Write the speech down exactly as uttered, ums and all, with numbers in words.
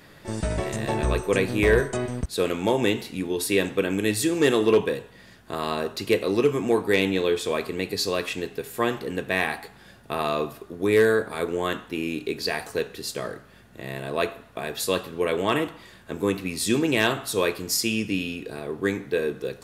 And I like what I hear. So in a moment, you will see, but I'm going to zoom in a little bit uh, to get a little bit more granular so I can make a selection at the front and the back of where I want the exact clip to start. And I like, I've selected what I wanted. I'm going to be zooming out so I can see the uh, ring, the, the